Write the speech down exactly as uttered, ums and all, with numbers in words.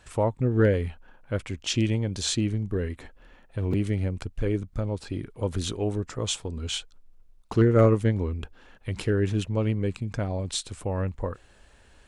Falkner Wray, after cheating and deceiving Brake, and leaving him to pay the penalty of his over-trustfulness, cleared out of England and carried his money-making talents to foreign parts.